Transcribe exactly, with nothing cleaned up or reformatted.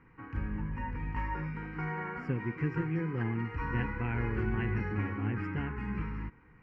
So because of your loan, that borrower might have no livestock,